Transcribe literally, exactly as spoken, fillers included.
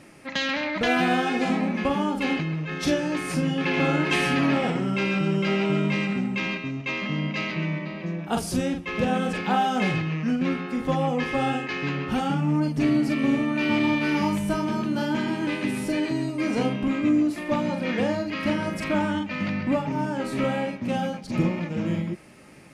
But I don't bother chasing myself. I sit down alley looking for a fight. Hurry to the moon on a summer night. Singing a blues for the red cats cry. Why a stray cat's gonna leave?